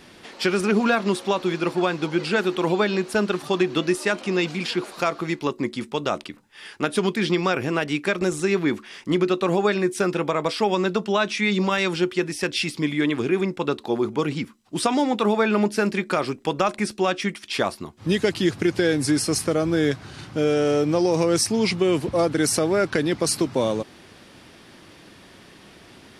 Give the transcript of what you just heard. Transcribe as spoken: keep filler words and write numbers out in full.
Через регулярну сплату відрахувань до бюджету торговельний центр входить до десятки найбільших в Харкові платників податків. На цьому тижні мер Геннадій Кернес заявив, нібито торговельний центр Барабашова не доплачує і має вже п'ятдесят шість мільйонів гривень податкових боргів. У самому торговельному центрі кажуть, податки сплачують вчасно. Ніяких претензій зі сторони е, налогової служби в адрес АВЕКа не поступало.